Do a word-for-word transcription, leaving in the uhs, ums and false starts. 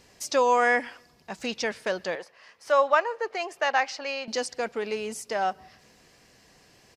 store uh, feature filters. So one of the things that actually just got released uh,